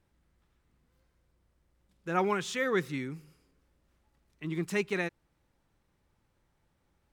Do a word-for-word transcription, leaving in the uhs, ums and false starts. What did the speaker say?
that I want to share with you, and you can take it as